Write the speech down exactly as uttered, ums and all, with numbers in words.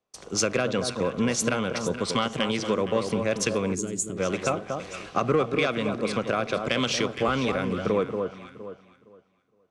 za građansko, nestranačko posmatranje izbora u Bosni i Hercegovini zaista velika, a broj prijavljenih posmatrača premašio planirani broj